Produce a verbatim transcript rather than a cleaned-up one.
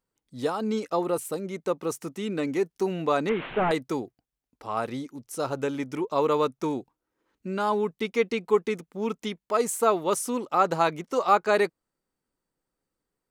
Yanni ಅವ್ರ ಸಂಗೀತ ಪ್ರಸ್ತುತಿ ನಂಗೆ ತುಂಬಾನೇ ಇಷ್ಟ ಆಯ್ತು. ಭಾರೀ ಉತ್ಸಾಹದಲ್ಲಿದ್ರು ಅವ್ರವತ್ತು. ನಾವು ಟಿಕೆಟ್ಟಿಗ್ ಕೊಟ್ಟಿದ್ ಪೂರ್ತಿ ಪೈಸಾ ವಸೂಲ್ ಆದ್ಹಾಗಿತ್ತು ಆ ಕಾರ್ಯಕ್ರಮ.